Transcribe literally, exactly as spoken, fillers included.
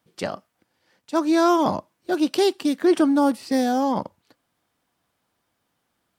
저, 저기요. 여기 케이크에 글 좀 넣어주세요.